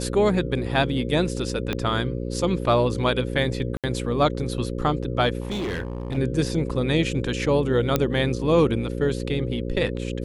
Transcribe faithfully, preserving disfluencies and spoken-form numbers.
Score had been heavy against us at the time. Some fellows might have fancied Grant's reluctance was prompted by fear and a disinclination to shoulder another man's load in the first game he pitched.